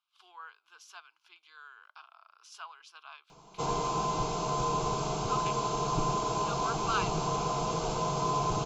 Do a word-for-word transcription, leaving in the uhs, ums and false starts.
for the seven-figure uh, sellers that I've... Okay, number five.